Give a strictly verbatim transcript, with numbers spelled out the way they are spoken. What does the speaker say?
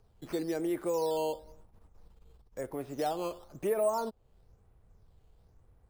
che il mio amico, eh, come si chiama? Piero An